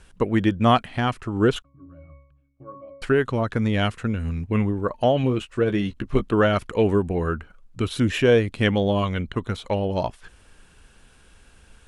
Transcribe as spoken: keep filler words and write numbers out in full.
but we did not have to risk the raft for about three o'clock in the afternoon. When we were almost ready to put the raft overboard, the Suchet came along and took us all off.